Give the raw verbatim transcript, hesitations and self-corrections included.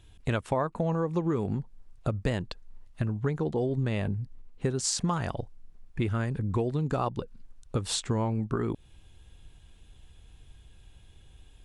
In a far corner of the room, a bent and wrinkled old man hid a smile behind a golden goblet of strong brew.